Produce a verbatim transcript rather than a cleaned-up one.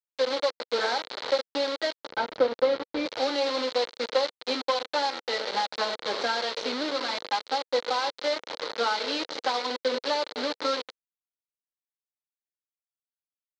tenuto cultural que tienden a absorbersi una università importante la țară și nu numai așa de pace, că aici s-au întâmplat lucruri